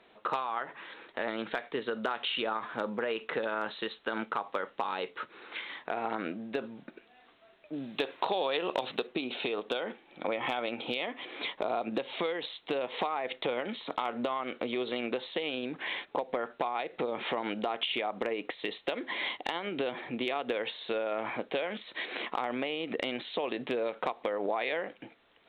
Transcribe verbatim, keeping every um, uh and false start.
car. Uh, in fact, it's a Dacia uh, brake uh, system copper pipe. Um, the the coil of the P filter we're having here, um, the first uh, five turns are done using the same copper pipe uh, from Dacia brake system, and uh, the others uh, turns are made in solid uh, copper wire